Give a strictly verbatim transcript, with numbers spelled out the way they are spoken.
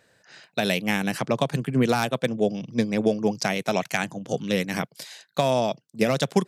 หลายๆงานนะครับแล้วก็ Penguin Villa ก็เป็นวงหนึ่งในวงดวงใจตลอดกาลของผมเลยนะครับก็เดี๋ยวเราจะพูด